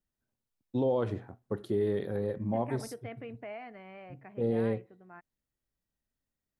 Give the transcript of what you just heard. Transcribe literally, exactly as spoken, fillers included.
Lógica, porque é, Você ficar muito móveis tempo em pé, né? Carregar e é, tudo mais.